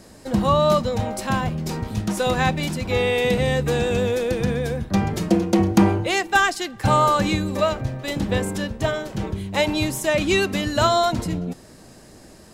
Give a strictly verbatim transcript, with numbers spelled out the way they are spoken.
And hold them tight, so happy together. If I should call you up, invest a dime, and you say you belong to me,